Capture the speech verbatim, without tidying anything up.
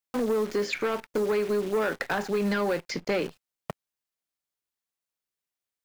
will disrupt the way we work as we know it today.